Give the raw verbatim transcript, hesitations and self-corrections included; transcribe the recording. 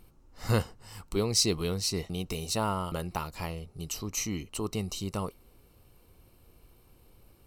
哼，不用谢，不用谢。你等一下门打开，你出去坐电梯到